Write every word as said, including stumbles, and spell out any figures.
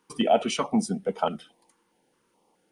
Die Artischocken sind bekannt.